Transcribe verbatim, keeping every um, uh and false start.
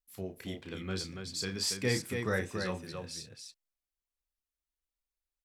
for people and Muslims. So the scope for growth is obvious.